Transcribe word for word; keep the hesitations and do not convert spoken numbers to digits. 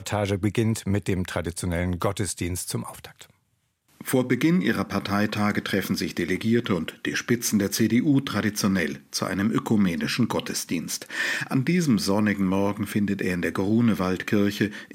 Reportage beginnt mit dem traditionellen Gottesdienst zum Auftakt. Vor Beginn ihrer Parteitage treffen sich Delegierte und die Spitzen der C D U traditionell zu einem ökumenischen Gottesdienst. An diesem sonnigen Morgen findet er in der Grunewaldkirche